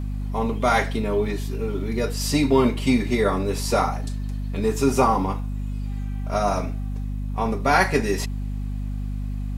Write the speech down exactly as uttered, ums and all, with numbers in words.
on the back, you know, we, uh, we got the C one Q here on this side, and it's a Zama. Um, on the back of this,